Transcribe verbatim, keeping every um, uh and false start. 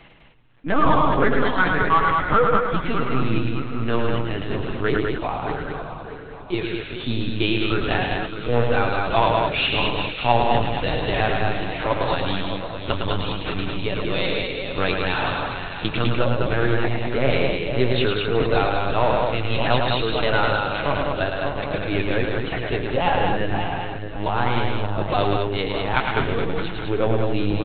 No, we're just trying to talk to her. He could be known as a race clock. If he gave her that four thousand dollars, she called him and said, Dad, I'm in trouble. I need some money for me to get away right now. He comes up the very next day, gives her four thousand dollars, and he helps her get out of trouble. That, that could be a very protective dad, and then lying about it afterwards would only